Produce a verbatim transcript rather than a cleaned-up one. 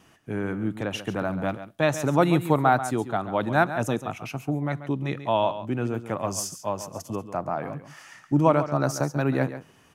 műkereskedelemben. Persze, vagy információkán, vagy nem, ez amit már sosem fogunk megtudni, a bűnözőkkel az, az, az tudottá váljon. Udvarjatlan leszek, mert ugye